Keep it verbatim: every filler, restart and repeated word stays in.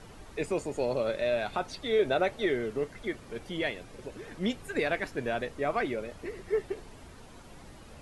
え、そうそうそう、えー、はちきゅう、ななきゅう、ろくきゅうって ティーアイ なんだよ。そう。みっつでやらかしてんだよ、あれ。やばいよね。